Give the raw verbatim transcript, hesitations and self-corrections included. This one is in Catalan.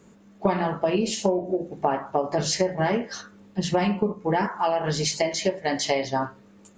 Quan el país fou ocupat pel Tercer Reich, es va incorporar a la Resistència francesa.